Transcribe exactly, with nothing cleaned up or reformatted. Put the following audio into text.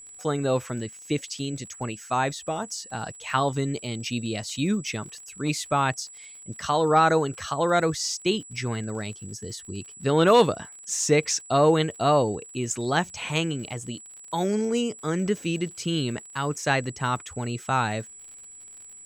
Shuffling, though, from the fifteen to twenty-five spots, uh, Calvin and G V S U jumped three spots, and Colorado and Colorado State joined the rankings this week. Villanova, six oh and oh, is left hanging as the only undefeated team outside the top twenty-five.